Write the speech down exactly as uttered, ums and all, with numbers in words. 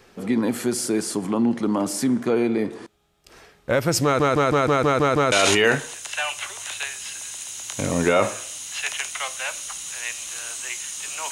להפגין אפס סובלנות למעשים כאלה. אפס מעט, מעט, מעט, מעט, מעט, מעט, מעט. Out here. Soundproof says... There we go. Certain problem, and uh, they didn't know